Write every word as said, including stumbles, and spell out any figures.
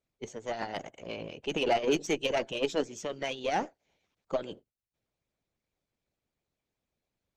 Es, o sea, eh, que la de DeepSeek era que ellos hicieron una I A con